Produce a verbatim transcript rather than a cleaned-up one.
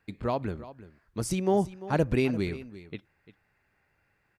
Big problem. Massimo had a brainwave. It